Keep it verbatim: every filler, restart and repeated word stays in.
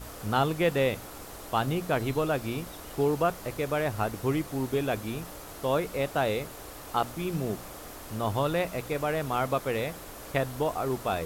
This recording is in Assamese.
নালগে দে পানী কাঢ়িব লাগি কৰবাত একেবাৰে হাত-ভৰি পুৰবে লাগি তই এটায়ে আপি মোক নহলে একেবাৰে মাৰ বাপেৰে খেদব আৰু পাই